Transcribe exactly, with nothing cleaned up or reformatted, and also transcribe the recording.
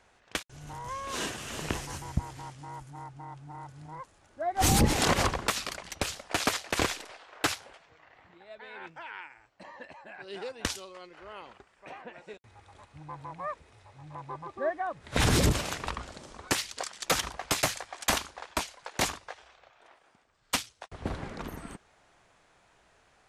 Right over there. Yeah, baby. They hit each other on the ground. There you go.